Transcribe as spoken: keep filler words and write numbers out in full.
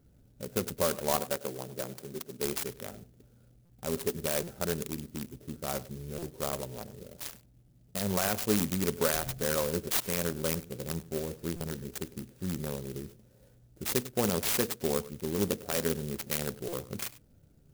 I took apart a lot of Echo one guns, so just the basic gun. I was hitting guys one hundred eighty feet with two fives, no problem running this. And lastly, you do get a brass barrel. It is a standard length of an M four, three hundred sixty-three millimeters. The six point oh six bore is a little bit tighter than your standard bore, which